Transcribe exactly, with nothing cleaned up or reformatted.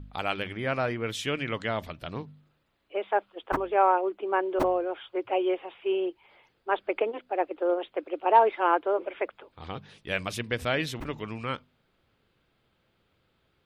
a la alegría, a la diversión y lo que haga falta, ¿no? Exacto, estamos ya ultimando los detalles así más pequeños para que todo esté preparado y salga todo perfecto. Ajá. Y además empezáis, bueno, con una